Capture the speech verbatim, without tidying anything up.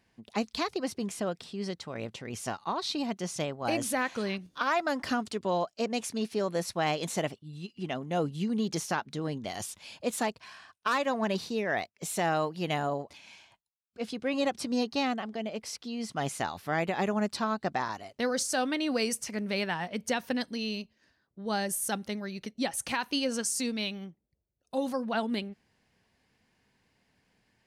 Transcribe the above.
I, Kathy was being so accusatory of Teresa. All she had to say was, exactly, I'm uncomfortable. It makes me feel this way, instead of, you, you know, no, you need to stop doing this. It's like, I don't want to hear it. So, you know, if you bring it up to me again, I'm going to excuse myself, or I don't, I don't want to talk about it. There were so many ways to convey that. It definitely was something where you could, yes, Kathy is assuming overwhelming.